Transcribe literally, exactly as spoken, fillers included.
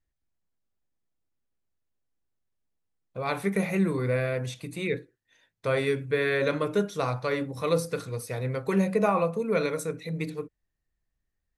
طب على فكرة حلو ده، مش كتير. طيب آه، لما تطلع طيب وخلاص تخلص، يعني ما كلها كده على طول، ولا مثلا تحبي تحط؟